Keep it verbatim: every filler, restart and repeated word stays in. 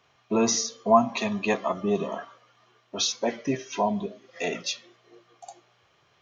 Plus one can get a better perspective from the edge.